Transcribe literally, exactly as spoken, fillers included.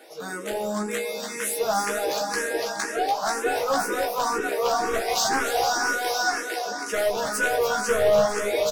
همونی سره همه رفقان آمیشه که با تو جایی